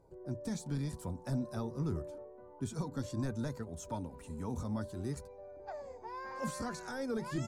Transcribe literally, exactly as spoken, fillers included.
Een testbericht van N L Alert. Dus ook als je net lekker ontspannen op je yogamatje ligt, of straks eindelijk je